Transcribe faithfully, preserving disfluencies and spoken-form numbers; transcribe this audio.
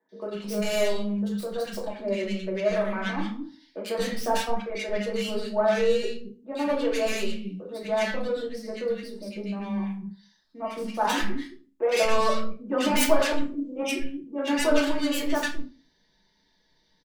Coinciden dos cosas como que de interés romano, entonces está como que, pero te digo, igual yo no volvería a ir, o sea, ya con lo suficiente tuve suficiente y no, no fui fan, pero yo me acuerdo muy bien, yo me acuerdo muy bien de esa